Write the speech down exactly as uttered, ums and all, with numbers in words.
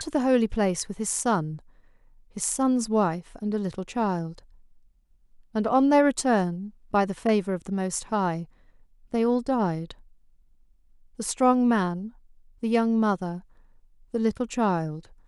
to the holy place with his son, his son's wife, and a little child. And on their return, by the favour of the Most High, they all died. The strong man, the young mother, the little child,